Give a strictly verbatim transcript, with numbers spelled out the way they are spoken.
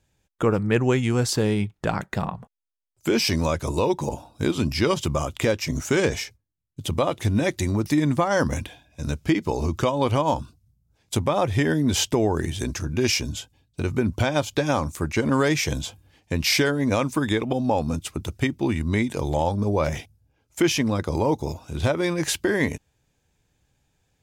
Go to midway u s a dot com. Fishing like a local isn't just about catching fish. It's about connecting with the environment and the people who call it home. It's about hearing the stories and traditions that have been passed down for generations and sharing unforgettable moments with the people you meet along the way. Fishing like a local is having an experience.